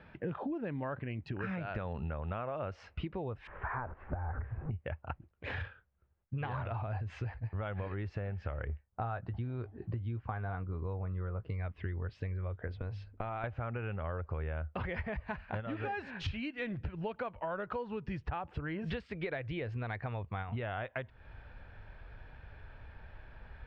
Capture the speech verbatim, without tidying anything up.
Who are they marketing to with I that? I don't know. Not us. People with fat stacks. Yeah. Not yeah. us. Ryan, what were you saying? Sorry. Uh, did you did you find that on Google when you were looking up three worst things about Christmas? Uh, I found it in an article, yeah. Okay. And you guys it, cheat and look up articles with these top threes? Just to get ideas, and then I come up with my own. Yeah, I... I